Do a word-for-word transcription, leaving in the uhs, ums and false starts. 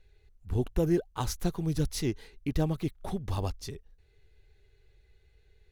ভোক্তাদের আস্থা কমে যাচ্ছে এটা আমাকে খুব ভাবাচ্ছে।